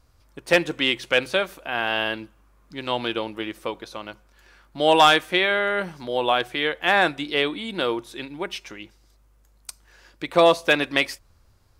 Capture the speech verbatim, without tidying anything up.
It tend to be expensive, and you normally don't really focus on it. More life here, more life here, and the AoE nodes in Witch Tree. Because then it makes